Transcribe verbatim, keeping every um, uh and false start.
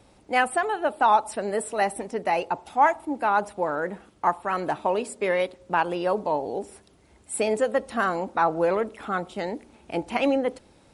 Now, some of the thoughts from this lesson today, apart from God's Word, are from The Holy Spirit by Leo Bowles, Sins of the Tongue by Willard Conscience, and Taming the